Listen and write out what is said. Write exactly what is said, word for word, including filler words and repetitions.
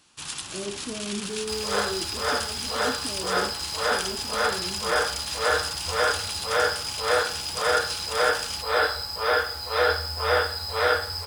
É quando o